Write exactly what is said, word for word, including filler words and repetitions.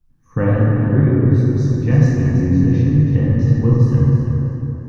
Fred Roos suggested musician Dennis Wilson.